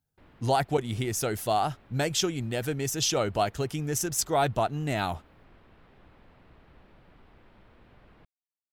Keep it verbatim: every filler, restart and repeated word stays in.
Like what you hear so far? Make sure you never miss a show by clicking the subscribe button now.